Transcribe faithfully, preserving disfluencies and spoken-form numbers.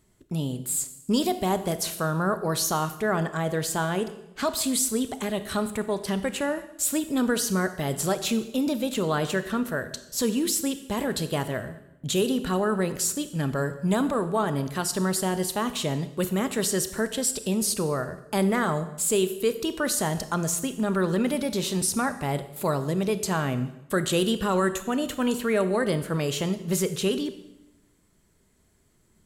needs. Need a bed that's firmer or softer on either side? Helps you sleep at a comfortable temperature? Sleep Number smart beds let you individualize your comfort, so you sleep better together. J D Power ranks Sleep Number number one in customer satisfaction with mattresses purchased in-store. And now, save fifty percent on the Sleep Number Limited Edition smart bed for a limited time. For J D Power twenty twenty-three award information, visit J D